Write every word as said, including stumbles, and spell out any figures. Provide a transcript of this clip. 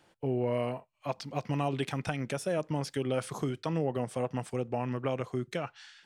Och att, att man aldrig kan tänka sig att man skulle förskjuta någon för att man får ett barn med blödarsjuka.